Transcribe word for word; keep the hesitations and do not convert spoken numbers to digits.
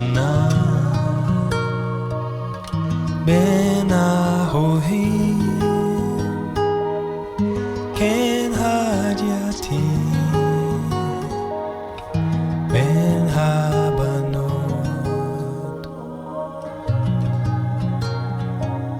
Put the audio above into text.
Na bena hohi ken hajati ben habanot